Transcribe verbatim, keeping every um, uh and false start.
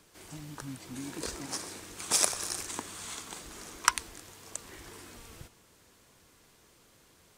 I'm going to leave it there.